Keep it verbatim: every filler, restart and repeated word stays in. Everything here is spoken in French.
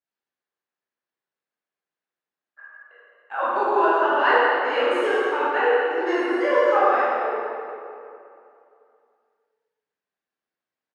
Heu, beaucoup au travail et aussi au travail, mais aussi au travail.